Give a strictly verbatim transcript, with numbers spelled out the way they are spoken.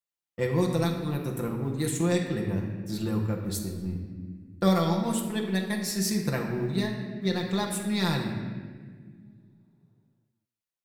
Εγώ όταν άκουγα τα τραγούδια σου έκλαιγα, της λέω κάποια στιγμή. Τώρα όμως πρέπει να κάνεις εσύ τραγούδια για να κλάψουν οι άλλοι.